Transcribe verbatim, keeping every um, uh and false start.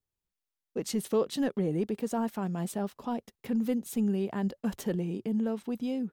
Which is fortunate, really, because I find myself quite convincingly and utterly in love with you.